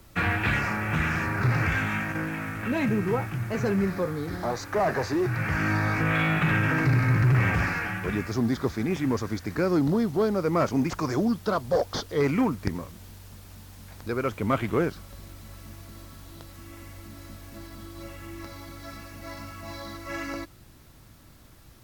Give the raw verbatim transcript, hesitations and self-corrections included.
No hi dubte, es el mil por mil. Esclar que sí. Oye, este es un disco finísimo, sofisticado y muy bueno además. Un disco de Ultravox, el último. Ya verás qué mágico es.